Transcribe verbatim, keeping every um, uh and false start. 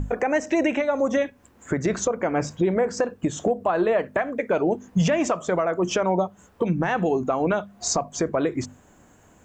Chemistry दिखेगा मुझे, physics और केमिस्ट्री में सर किसको पहले अटेम्प्ट करूं, यही सबसे बड़ा क्वेश्चन होगा। तो मैं बोलता हूं ना सबसे पहले इस